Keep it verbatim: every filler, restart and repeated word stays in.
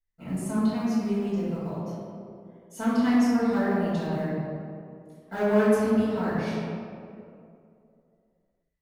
and sometimes really difficult. Sometimes we're hard on each other. Our words can be harsh.